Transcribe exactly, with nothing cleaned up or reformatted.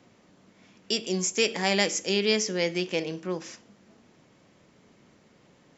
it instead highlights areas where they can improve